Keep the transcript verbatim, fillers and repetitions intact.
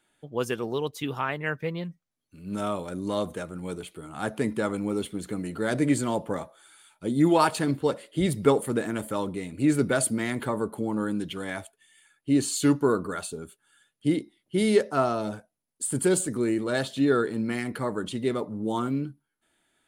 Was it a little too high in your opinion? No, I love Devin Witherspoon. I think Devin Witherspoon is going to be great. I think he's an all-pro. Uh, you watch him play. He's built for the N F L game. He's the best man cover corner in the draft. He is super aggressive. He, he uh, statistically, last year in man coverage, he gave up one